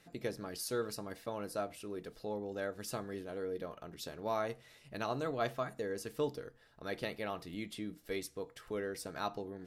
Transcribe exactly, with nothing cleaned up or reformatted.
because my service on my phone is absolutely deplorable there for some reason. I really don't understand why. And on their Wi-Fi, there is a filter. Um, I can't get onto YouTube, Facebook, Twitter, some Apple room